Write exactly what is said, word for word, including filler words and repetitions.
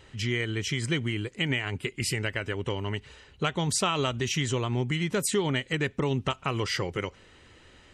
G L, CISL e U I L e neanche i sindacati autonomi. La Confsal ha deciso la mobilitazione ed è pronta allo sciopero.